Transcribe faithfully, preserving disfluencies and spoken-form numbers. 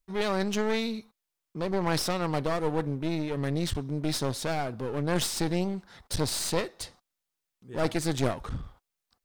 real injury, maybe my son or my daughter wouldn't be, or my niece wouldn't be so sad. But when they're sitting to sit, yeah. like it's a joke.